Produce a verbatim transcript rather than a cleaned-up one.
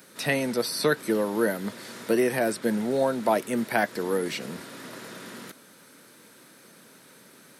contains a circular rim, but it has been worn by impact erosion.